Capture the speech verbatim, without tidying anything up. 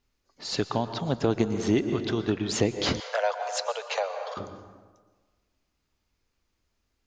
Ce canton est organisé autour de Luzec dans l'arrondissement de Cahors.